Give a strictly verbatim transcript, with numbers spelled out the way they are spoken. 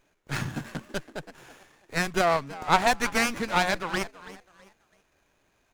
and um, I had to gain, I had to read.